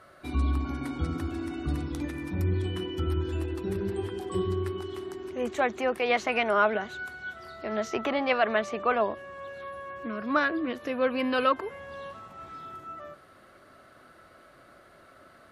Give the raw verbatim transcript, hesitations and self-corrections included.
He dicho al tío que ya sé que no hablas. Y aún así quieren llevarme al psicólogo. Normal, me estoy volviendo loco.